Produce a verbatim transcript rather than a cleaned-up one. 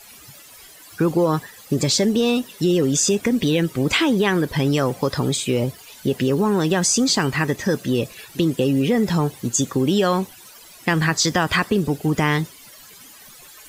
如果你的身边也有一些跟别人不太一样的朋友或同学，也别忘了要欣赏他的特别，并给予认同以及鼓励哦，让他知道他并不孤单。